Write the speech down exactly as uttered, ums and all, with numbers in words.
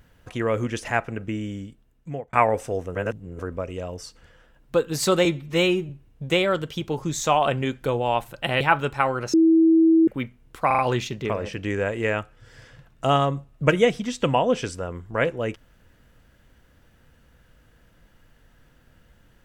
hero who just happened to be more powerful than everybody else. But so they they they are the people who saw a nuke go off and have the power to. We probably should do. Probably it. should do that. Yeah. Um. But yeah, he just demolishes them, right? Like.